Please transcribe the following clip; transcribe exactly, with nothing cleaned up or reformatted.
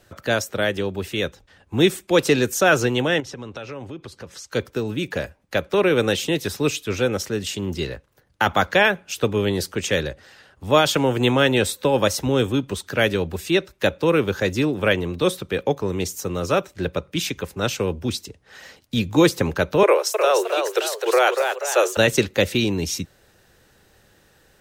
Подкаст «Радио Буфет». Мы в поте лица занимаемся монтажом выпусков с Коктейлвика, которые вы начнете слушать уже на следующей неделе. А пока, чтобы вы не скучали, вашему вниманию сто восьмой выпуск «Радио Буфет», который выходил в раннем доступе около месяца назад для подписчиков нашего Бусти, и гостем которого стал Виктор Скуратов, создатель кофейной сети.